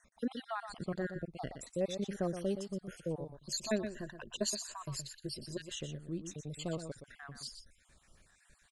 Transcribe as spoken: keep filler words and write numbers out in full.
searching from fatal to floor, his strength had but just sufficed for his exertion of reaching the shelf of the house.